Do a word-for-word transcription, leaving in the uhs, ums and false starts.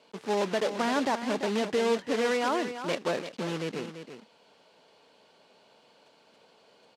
before, but it wound up helping her build her very own network community.